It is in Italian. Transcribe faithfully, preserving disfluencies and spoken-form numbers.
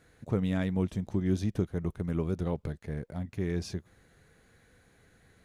Comunque mi hai molto incuriosito e credo che me lo vedrò perché anche se